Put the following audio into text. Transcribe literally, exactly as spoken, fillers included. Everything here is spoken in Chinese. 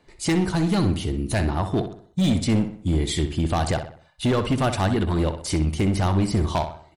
先看样品再拿货，一斤也是批发价。需要批发茶叶的朋友，请添加微信号